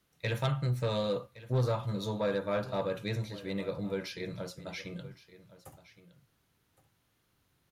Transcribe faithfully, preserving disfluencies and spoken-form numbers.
Elefanten verursachen so bei der Waldarbeit wesentlich weniger Umweltschäden als Maschinen.